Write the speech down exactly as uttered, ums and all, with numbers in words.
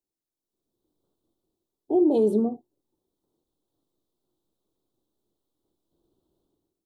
É mesmo.